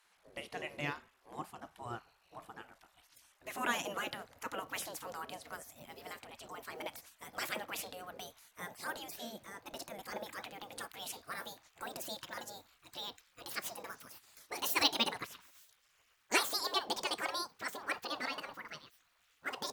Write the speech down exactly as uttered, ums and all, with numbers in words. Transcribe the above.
Digital India, more for the poor, more for the underprivileged. Before I invite a couple of questions from the audience, because uh, we will have to let you go in five minutes, uh, my final question to you would be, um, how do you see uh, the digital economy contributing to job creation, or are we going to see technology uh, create uh, disruptions in the workforce? Well, this is a very debatable question. I see Indian digital economy crossing one trillion dollars in the coming four to five years. On the